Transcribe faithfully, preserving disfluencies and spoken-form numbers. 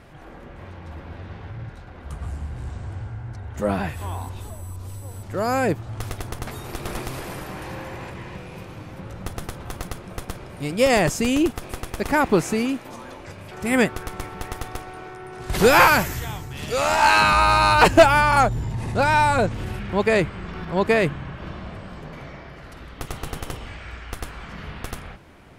Drive. Drive. And yeah, see? The copper, see? Damn it. Ah! Ah! Ah! I'm okay. I'm okay.